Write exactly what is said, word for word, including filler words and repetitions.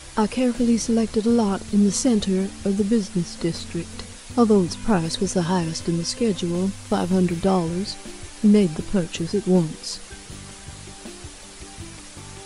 I carefully selected a lot in the center of the business district. Although its price was the highest in the schedule, five hundred dollars, made the purchase at once.